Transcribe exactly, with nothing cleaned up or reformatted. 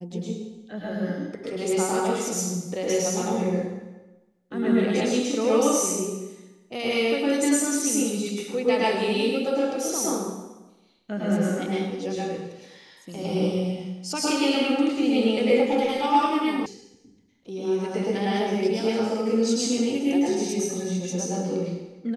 Aham. Porque eles estavam, tipo assim, prestes a morrer. Ah, meu Deus. E a gente trouxe é, com a intenção, assim, de tipo, cuidar dele e botar tradução. Uhum. Né? Já viu. É, só que ele era muito pequenininho, ele acompanhava minha mãe. E a veterinária veio aqui e ela falou que ele não tinha nem trinta dias quando a gente foi dar dor.